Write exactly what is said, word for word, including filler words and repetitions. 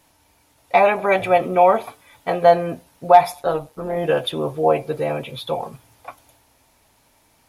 Outerbridge went north and then west of Bermuda to avoid the damaging storm.